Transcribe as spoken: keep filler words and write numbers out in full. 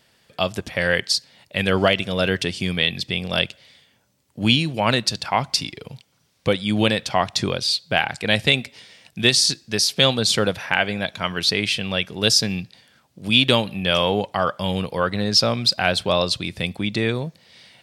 of the parrots, and they're writing a letter to humans being like, we wanted to talk to you, but you wouldn't talk to us back. And I think this this film is sort of having that conversation, like, listen, we don't know our own organisms as well as we think we do.